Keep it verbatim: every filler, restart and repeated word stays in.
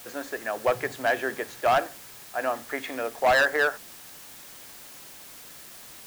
business that, you know, what gets measured gets done. I know I'm preaching to the choir here.